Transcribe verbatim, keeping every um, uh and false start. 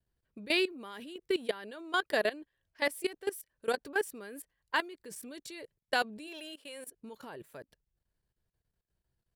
بیٚیہِ ماہی تہٕ یانم ما کرن حیثیتس رۄطبس منٛز امہِ قٕسمٕچہِ تبدیٖلی ہٕنٛز مُخالفت۔